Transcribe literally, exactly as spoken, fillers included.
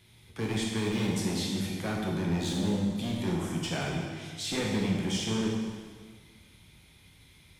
Per esperienza e significato delle smentite ufficiali si ebbe l'impressione